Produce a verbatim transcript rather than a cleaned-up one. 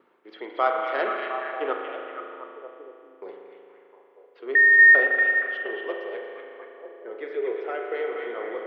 Between five and ten, you know. Wait. So we, right, sure what it looks like. You know, it gives you a little time frame of, you know, what